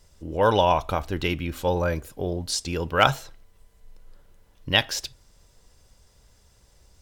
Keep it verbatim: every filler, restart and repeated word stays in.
Warlock off their debut full-length Old Steel Breath. Next,